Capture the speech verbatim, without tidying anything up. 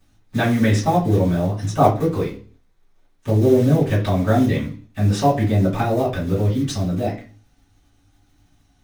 Now you may stop, Little Mill, and stop quickly. The Little Mill kept on grinding, and the salt began to pile up in little heaps on the deck.